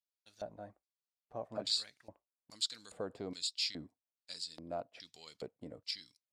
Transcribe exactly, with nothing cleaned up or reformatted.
of that name, apart from the correct one. I'm just going to refer to him as Chew, as in not Chew Boy, but you know, Chew.